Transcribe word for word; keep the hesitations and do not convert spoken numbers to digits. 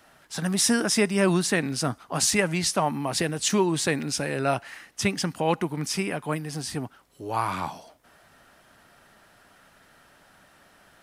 Så når vi sidder og ser de her udsendelser, og ser visdommen, og ser naturudsendelser, eller ting, som prøver at dokumentere, og går ind i det, så siger man, wow.